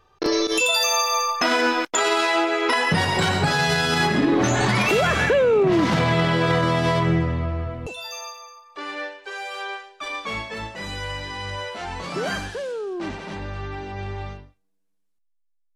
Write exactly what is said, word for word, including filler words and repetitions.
Woohoo!